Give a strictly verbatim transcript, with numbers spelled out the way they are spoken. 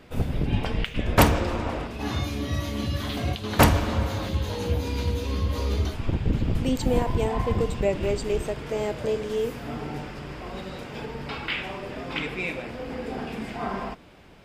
बीच में आप यहाँ पे कुछ बेवरेज ले सकते हैं अपने लिए।